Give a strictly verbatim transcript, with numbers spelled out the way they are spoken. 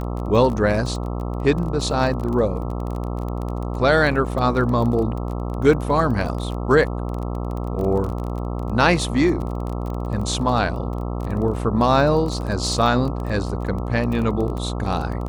well-dressed, hidden beside the road. Clara and her father mumbled, "Good farmhouse, brick," or "Nice view," and smiled, and were for miles as silent as the companionable sky.